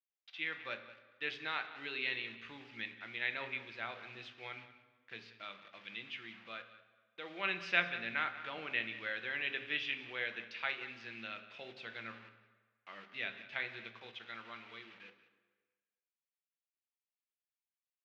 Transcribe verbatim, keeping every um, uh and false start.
year, but there's not really any improvement. I mean, I know he was out in this one because of, of an injury, but they're one and seven. They're not going anywhere. They're in a division where the Titans and the Colts are gonna, or yeah, the Titans and the Colts are gonna run away with it.